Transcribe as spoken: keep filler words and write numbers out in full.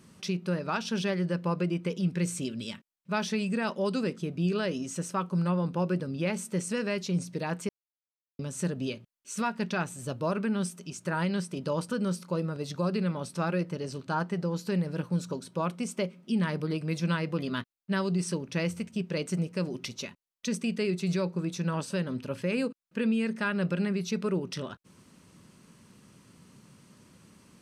Čito je vaša želja da pobedite impresivnija. Vaša igra oduvek je bila i sa svakom novom pobedom jeste sve veća inspiracija Srbije. Svaka čast za borbenost, istrajnost i doslednost kojima već godinama ostvarujete rezultate dostojne vrhunskog sportiste i najboljeg među najboljima, navodi se u čestitki predsjednika Vučića. Čestitajući Đokoviću na osvojenom trofeju, premijerka Ana Brnabić je poručila: